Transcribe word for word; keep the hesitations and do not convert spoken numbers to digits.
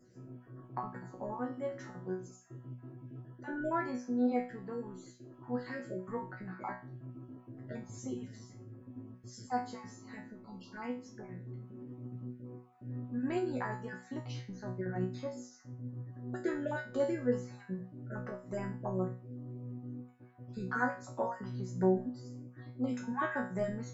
out of all their troubles. The Lord is near to those who have a broken heart and saves such as have a contrite spirit. Many are the afflictions of the righteous, but the Lord delivers him out of them all. He guards all his bones, not one of them is